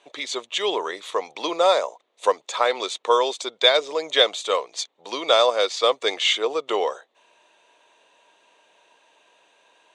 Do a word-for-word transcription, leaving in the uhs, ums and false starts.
piece of jewelry from Blue Nile. From timeless pearls to dazzling gemstones, Blue Nile has something she'll adore.